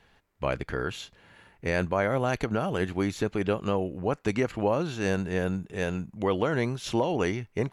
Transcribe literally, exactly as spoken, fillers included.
by the curse. And by our lack of knowledge, we simply don't know what the gift was, and, and, and we're learning slowly, in